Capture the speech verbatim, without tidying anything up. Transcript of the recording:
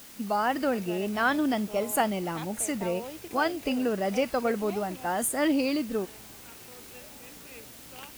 ವಾರದೊಳಗೆ ನಾನು ನನ್ನ ಕೆಲಸನೆಲ್ಲ ಮುಗಿಸಿದ್ರೆ ಒಂದ್ ತಿಂಗಳು ರಜೆ ತಗೊಳ್ಬೋದು ಅಂತ ಸರ್ ಹೇಳಿದ್ರು.